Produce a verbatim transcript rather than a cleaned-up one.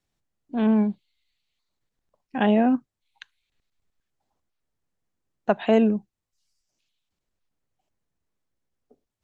امم. ايوه. طب حلو.